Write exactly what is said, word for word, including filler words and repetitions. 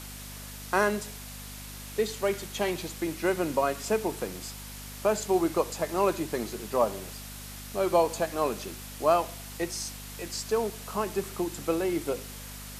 And this rate of change has been driven by several things. First of all, we've got technology things that are driving us. Mobile technology. Well, it's, it's still quite difficult to believe that